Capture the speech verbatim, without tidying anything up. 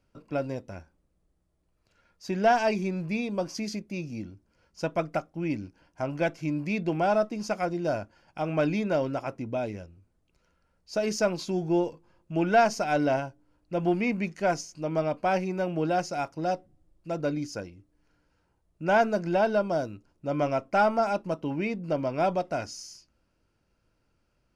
planeta. Sila ay hindi magsisitigil sa pagtakwil hanggat hindi dumarating sa kanila ang malinaw na katibayan. Sa isang sugo mula sa ala na bumibigkas ng mga pahinang mula sa aklat na dalisay, na naglalaman ng mga tama at matuwid na mga batas.